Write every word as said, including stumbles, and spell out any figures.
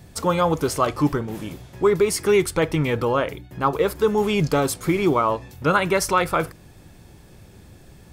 What's going on with the Sly Cooper movie? We're basically expecting a delay. Now if the movie does pretty well, then I guess Sly five